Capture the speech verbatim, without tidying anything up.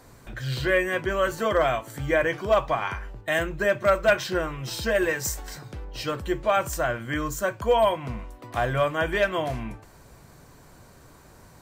Женя Белозеров, Ярик Лапа, эн дэ Production, Шелест, Четкий Паца, Вилсаком, Алена Венум.